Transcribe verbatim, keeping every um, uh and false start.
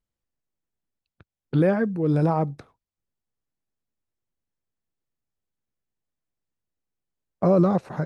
لاعب ولا لعب؟ اه لعب في حياته.